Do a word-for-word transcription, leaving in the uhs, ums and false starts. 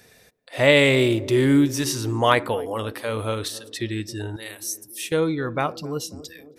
Hey dudes, this is Michael, one of the co-hosts of Two Dudes in a Nest, the show you're about to listen to.